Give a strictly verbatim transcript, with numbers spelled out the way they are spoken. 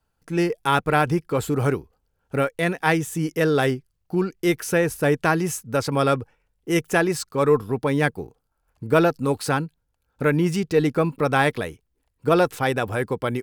ले आपराधिक कसुरहरू र एनआइसिएललाई कुल एक सय सैतालिस दशमलव एकचालिस करोड रुपैयाँको गलत नोक्सान र निजी टेलिकम प्रदायकलाई गलत फाइदा भएको पनि